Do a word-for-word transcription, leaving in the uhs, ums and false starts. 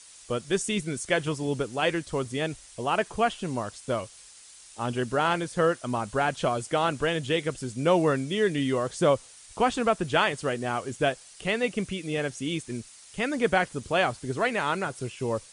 But this season, the schedule's a little bit lighter towards the end. A lot of question marks, though. Andre Brown is hurt. Ahmad Bradshaw is gone. Brandon Jacobs is nowhere near New York. So the question about the Giants right now is that can they compete in the N F C East, and can they get back to the playoffs? Because right now, I'm not so sure.